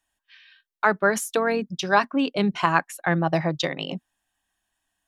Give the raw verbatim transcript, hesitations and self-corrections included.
Our birth story directly impacts our motherhood journey.